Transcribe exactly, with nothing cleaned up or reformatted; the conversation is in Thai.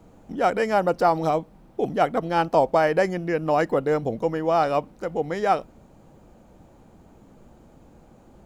อยากได้งานประจำครับผมอยากทำงานต่อไปได้เงินเดือนน้อยกว่าเดิมผมก็ไม่ว่าครับแต่ผมไม่อยาก